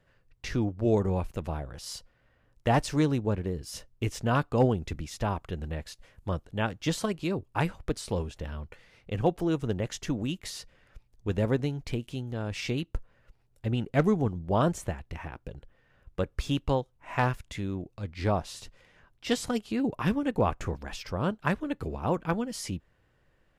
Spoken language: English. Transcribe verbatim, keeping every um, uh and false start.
to ward off the virus. That's really what it is. It's not going to be stopped in the next month. Now, just like you, I hope it slows down. And hopefully over the next two weeks, with everything taking uh, shape, I mean, everyone wants that to happen. But people have to adjust. Just like you, I want to go out to a restaurant. I want to go out. I want to see